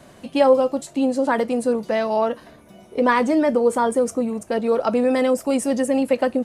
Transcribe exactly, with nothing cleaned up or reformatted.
किया होगा कुछ तीन सौ साढ़े तीन सौ रुपये, और इमेजिन मैं दो साल से उसको यूज़ कर रही हूँ और अभी भी मैंने उसको इस वजह से नहीं फेंका क्योंकि